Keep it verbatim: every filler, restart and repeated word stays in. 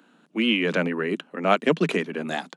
We, at any rate, are not implicated in that.